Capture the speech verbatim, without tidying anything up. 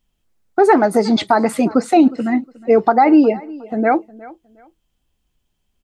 Pois é, mas a gente paga cem por cento, né? Eu pagaria, entendeu?